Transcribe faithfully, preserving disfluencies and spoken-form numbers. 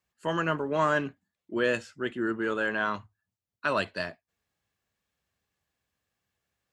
Former number one with Ricky Rubio there now. I like that.